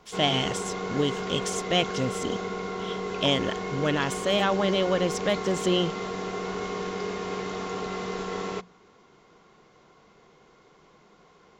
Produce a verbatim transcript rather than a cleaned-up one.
fast with expectancy. And when I say I went in with expectancy,